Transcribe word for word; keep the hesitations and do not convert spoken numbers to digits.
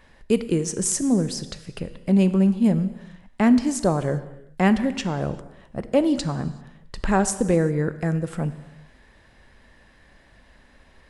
It is a similar certificate enabling him and his daughter and her child at any time to pass the barrier and the front.